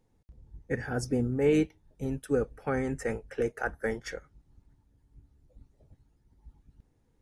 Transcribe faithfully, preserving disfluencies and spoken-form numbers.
It has been made into a point-and-click adventure.